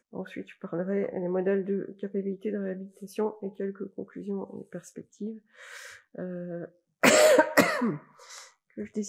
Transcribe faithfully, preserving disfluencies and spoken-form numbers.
Ensuite, je parlerai des modèles de capacité de réhabilitation et quelques conclusions et perspectives euh, que je décide.